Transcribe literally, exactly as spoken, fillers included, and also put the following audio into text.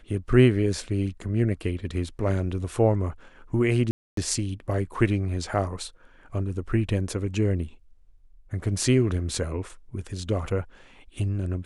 He had previously communicated his plan to the former, who aided deceit by quitting his house under the pretense of a journey, and concealed himself, with his daughter, in an